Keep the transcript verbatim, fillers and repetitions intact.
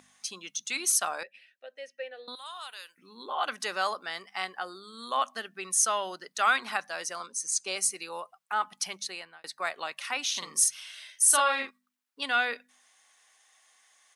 continue to do so. But there's been a lot of, lot of development and a lot that have been sold that don't have those elements of scarcity or aren't potentially in those great locations. So, you know,